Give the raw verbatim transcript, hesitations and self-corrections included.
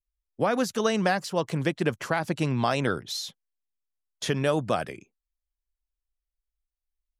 Why was Ghislaine Maxwell convicted of trafficking minors? To nobody.